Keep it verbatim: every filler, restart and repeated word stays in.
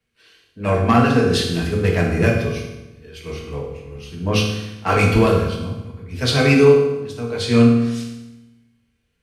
normales de designación de candidatos, es los, los, los ritmos habituales, ¿no? Lo que quizás ha habido en esta ocasión